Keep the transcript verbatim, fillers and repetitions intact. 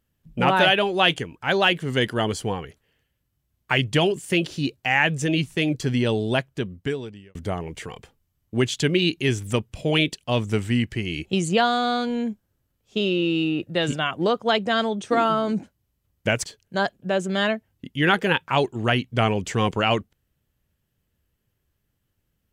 Not Why? that I don't like him. I like Vivek Ramaswamy. I don't think he adds anything to the electability of Donald Trump, which to me is the point of the V P. He's young. He does he, not look like Donald Trump. That's not doesn't matter. You're not going to outright Donald Trump or out